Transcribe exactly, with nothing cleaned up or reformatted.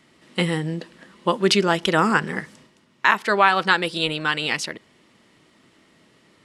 And what would you like it on? Or after a while of not making any money, I started